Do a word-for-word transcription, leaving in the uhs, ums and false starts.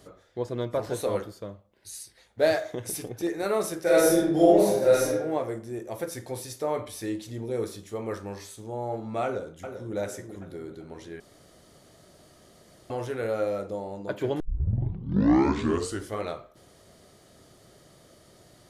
Bon, ça me donne pas très fort tout ça. Ben, c'était... Non, non, c'était assez bon, c'était assez bon avec des... En fait, c'est consistant et puis c'est équilibré aussi, tu vois, moi je mange souvent mal, du coup là c'est cool de, de manger... Manger là, dans... dans... Ah, tu remanges? J'ai assez faim là.